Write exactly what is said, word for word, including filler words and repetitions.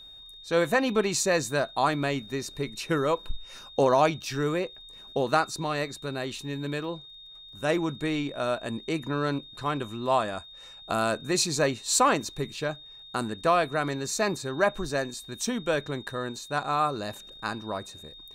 So if anybody says that I made this picture up, or I drew it, or that's my explanation in the middle, they would be uh, an ignorant kind of liar. Uh, this is a science picture, and the diagram in the centre represents the two Birkeland currents that are left and right of it.